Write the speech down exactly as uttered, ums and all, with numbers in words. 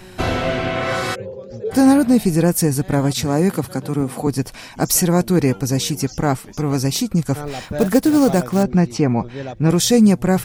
Международная федерация за права человека, в которую входит Обсерватория по защите прав правозащитников, подготовила доклад на тему «Нарушение прав